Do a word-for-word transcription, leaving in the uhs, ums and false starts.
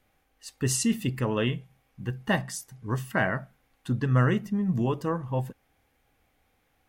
Specifically, the text refers to the maritime waters of